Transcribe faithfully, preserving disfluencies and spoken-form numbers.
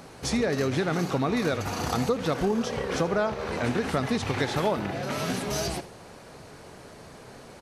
Sia lleugerament com a líder, amb dotze punts sobre Enric Francisco, que és segon.